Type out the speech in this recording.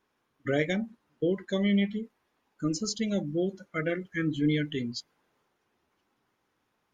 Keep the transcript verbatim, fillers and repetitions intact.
Dragon boat community consisting of both adult and junior teams.